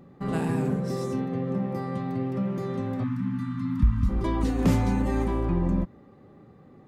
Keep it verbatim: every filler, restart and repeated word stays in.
last.